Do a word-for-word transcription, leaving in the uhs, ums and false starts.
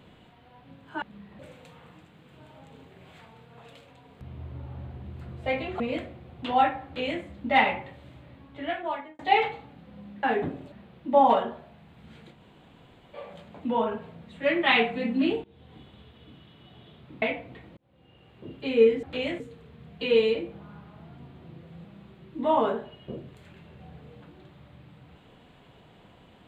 Second is, what is that? Children, what is that? Third, ball. Ball. Student, write with me. That is is a ball.